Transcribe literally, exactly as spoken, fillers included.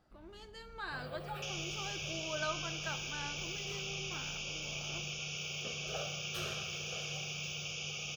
ก็ไม่ได้หมาก็ถ้ามึงช่วยกูแล้วมันกลับมาก็ไม่ได้ว่าหมา